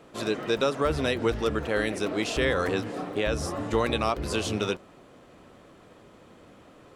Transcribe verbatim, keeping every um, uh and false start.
That, that does resonate with libertarians that we share. His, he has joined in opposition to the